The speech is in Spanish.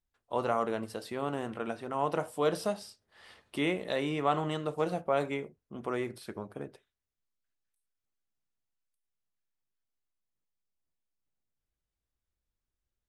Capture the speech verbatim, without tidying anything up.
otras organizaciones, en relación a otras fuerzas que ahí van uniendo fuerzas para que un proyecto se concrete.